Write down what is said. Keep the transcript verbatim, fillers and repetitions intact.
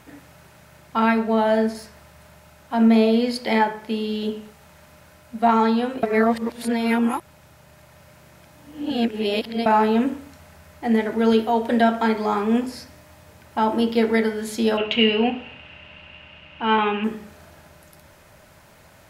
I was amazed at the volume of aerodynamics, volume, and that it really opened up my lungs, helped me get rid of the C O two. Um,